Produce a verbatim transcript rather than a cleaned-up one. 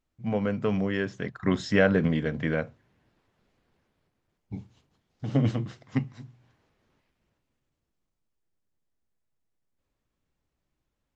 Un momento muy este, crucial en mi identidad.